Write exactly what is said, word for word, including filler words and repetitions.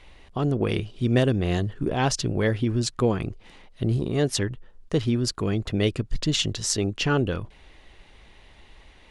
On the way, he met a man who asked him where he was going, and he answered that he was going to make a petition to sing Chando.